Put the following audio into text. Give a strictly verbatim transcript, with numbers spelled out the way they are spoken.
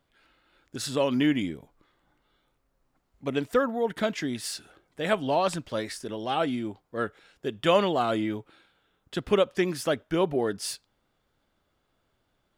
This is all new to you. But in third world countries, they have laws in place that allow you, or that don't allow you, to put up things like billboards